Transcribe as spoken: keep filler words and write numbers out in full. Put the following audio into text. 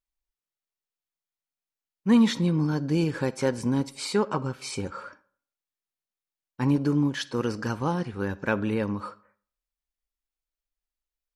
Нынешние молодые хотят знать все обо всех. Они думают, что, разговаривая о проблемах,